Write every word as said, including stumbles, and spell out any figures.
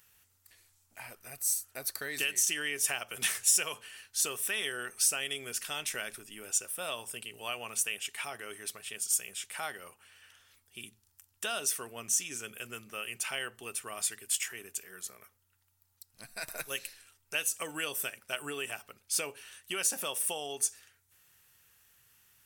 Uh, that's that's crazy. Dead serious happened. So so Thayer signing this contract with U S F L, thinking, well, I want to stay in Chicago. Here's my chance to stay in Chicago. He does for one season, and then the entire Blitz roster gets traded to Arizona. Like, that's a real thing. That really happened. So U S F L folds.